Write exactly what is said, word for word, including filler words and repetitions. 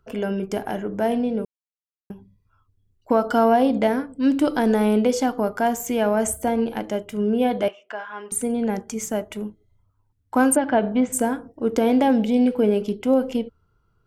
kilomita arobaini. Kwa kawaida, mtu anaendesha kwa kasi ya wastani atatumia dakika hamsini na tisa tu. Kwanza kabisa, utaenda mjini kwenye kituo kipi